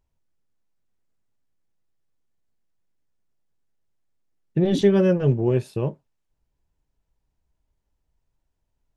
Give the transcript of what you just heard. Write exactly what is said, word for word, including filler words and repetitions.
쉬는 시간에는 뭐 했어?